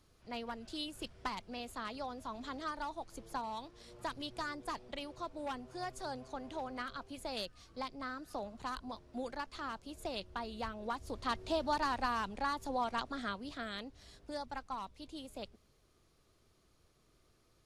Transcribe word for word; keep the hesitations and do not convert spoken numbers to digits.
ในวันที่สิบแปดเมษายนสองพันห้าร้อยหกสิบสองจะมีการจัดริ้วขบวนเพื่อเชิญคนโทน้ำอภิเษกและน้ำสงพระมุรธาภิเษกไปยังวัดสุทัศน์เทพวรารามราชวรมหาวิหารเพื่อประกอบพิธีเสก